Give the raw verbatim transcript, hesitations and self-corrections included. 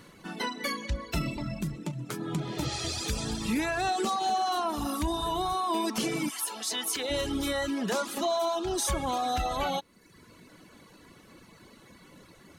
月落乌啼，总是千年的风霜。